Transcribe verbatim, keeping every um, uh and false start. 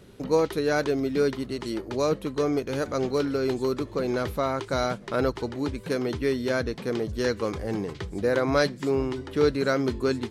goto yaade milioji ɗiɗi wawtu gon miɗo heɓa golloy ngodu koye nafaka hano ko buuɗi keme joyi yaade keme jeegom enne nder majjum coodiranmi golli